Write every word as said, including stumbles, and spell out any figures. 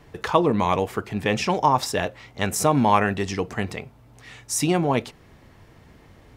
the color model for conventional offset and some modern digital printing. C M Y